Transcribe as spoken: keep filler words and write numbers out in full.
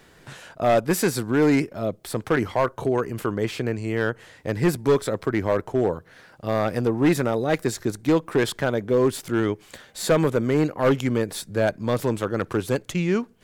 Uh, this is really uh, some pretty hardcore information in here, and his books are pretty hardcore. Uh, and the reason I like this is because Gilchrist kind of goes through some of the main arguments that Muslims are going to present to you,